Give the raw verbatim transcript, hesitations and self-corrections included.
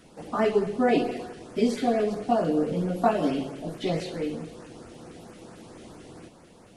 I would break Israel's bow in the valley of Jezreel.